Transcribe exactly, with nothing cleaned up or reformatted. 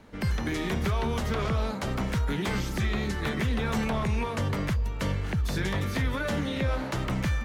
И до утра не жди меня, мама, среди вранья.